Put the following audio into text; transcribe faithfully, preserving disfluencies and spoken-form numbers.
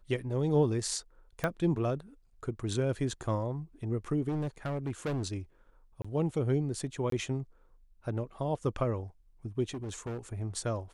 Yet knowing all this, Captain Blood could preserve his calm in reproving the cowardly frenzy of one for whom the situation had not half the peril with which it was fraught for himself.